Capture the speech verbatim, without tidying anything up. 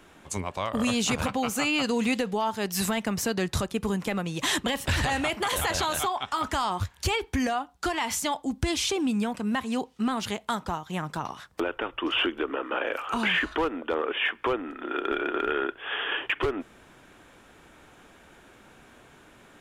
Ordinateur. Oui, je lui ai proposé, au lieu de boire euh, du vin comme ça, de le troquer pour une camomille. Bref, euh, maintenant, sa chanson « Encore ». Quel plat, collation ou péché mignon que Mario mangerait encore et encore? La tarte au sucre de ma mère. Oh. Je suis pas une... Je suis pas une... Euh, je suis pas une...